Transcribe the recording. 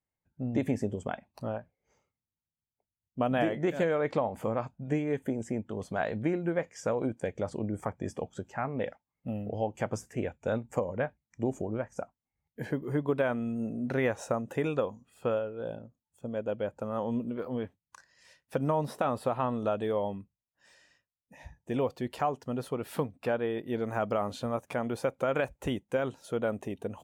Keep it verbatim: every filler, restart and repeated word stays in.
Mm. Det finns inte hos mig. Nej. Man är... det, det kan jag göra reklam för, att det finns inte hos mig. Vill du växa och utvecklas och du faktiskt också kan det mm. och har kapaciteten för det, då får du växa. Hur, hur går den resan till då för, för medarbetarna? Om, om vi, för någonstans så handlar det ju om, det låter ju kallt men det är så det funkar i, i den här branschen, att kan du sätta rätt titel så är den titeln